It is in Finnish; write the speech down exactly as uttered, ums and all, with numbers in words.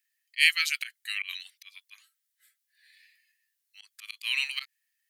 Ei väsytä kyllä, mutta tota... Mutta tota on ollut vähän...